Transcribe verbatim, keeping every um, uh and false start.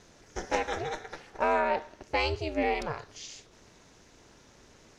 Alright, thank you very much.